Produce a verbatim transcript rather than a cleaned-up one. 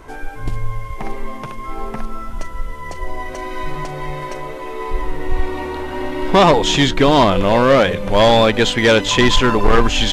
Well, she's gone. Alright. Well, I guess we gotta chase her to wherever she's